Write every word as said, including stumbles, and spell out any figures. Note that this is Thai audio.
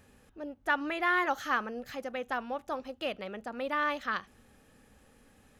มันจำไม่ได้หรอกค่ะมันใครจะไปจำว่าจองแพ็กเกจไหนมันจำไม่ได้ค่ะ